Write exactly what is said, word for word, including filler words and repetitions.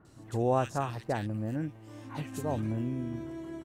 좋아서 하지 않으면은 할 수가 없는